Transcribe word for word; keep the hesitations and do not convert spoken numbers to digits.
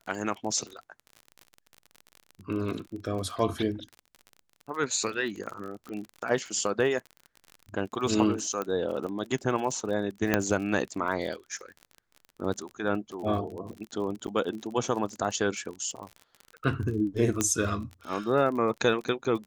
هنا في مصر لا. مم. انت وصحابك فين؟ صحابي في السعودية، أنا كنت عايش في السعودية، كان كل صحابي في مم. السعودية. لما جيت هنا مصر يعني الدنيا زنقت معايا أوي شوية. لما تقول كده انتوا اه انتوا انتوا ب... انتوا بشر ما تتعاشرش يا ابو الصحاب. ليه بس يا عم؟ ده ما كانوا كانوا كانوا